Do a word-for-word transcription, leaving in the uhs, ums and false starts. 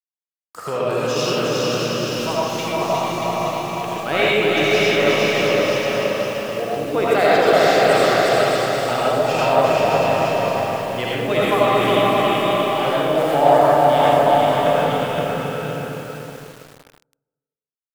可能是没关系，我不会在这里然后烧你，也不会放弃